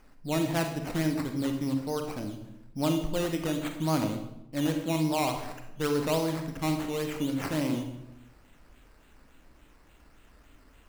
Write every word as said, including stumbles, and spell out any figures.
One had the chance of making a fortune. One played against money, and if one lost, there was always the consolation of saying,